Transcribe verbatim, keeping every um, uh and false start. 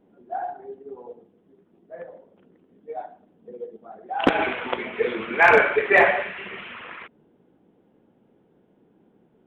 celular, que sea.